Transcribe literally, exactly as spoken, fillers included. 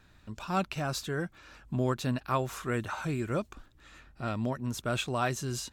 And podcaster Morten Alfred Høyrup. Uh, Morten specializes